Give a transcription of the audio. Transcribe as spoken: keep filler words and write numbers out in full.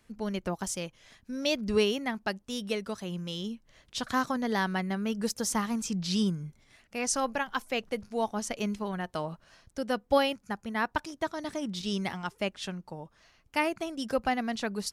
po nito kasi midway ng pagtigil ko kay May, tsaka ko nalaman na may gusto sa akin si Jean. Kaya sobrang affected po ako sa info na to, to the point na pinapakita ko na kay Jean ang affection ko kahit na hindi ko pa naman siya gusto